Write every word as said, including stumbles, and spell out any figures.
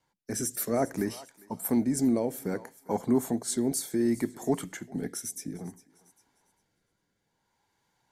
Es ist fraglich, ob von diesem Laufwerk auch nur funktionsfähige Prototypen existieren.